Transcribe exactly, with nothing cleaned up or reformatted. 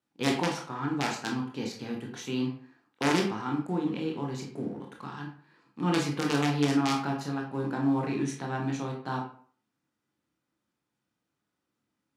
Ei koskaan vastannut keskeytyksiin. Olipahan kuin ei olisi kuullutkaan. Olisi todella hienoa katsella, kuinka nuori ystävämme soittaa